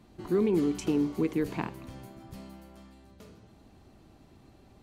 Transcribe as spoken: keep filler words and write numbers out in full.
grooming routine with your pet.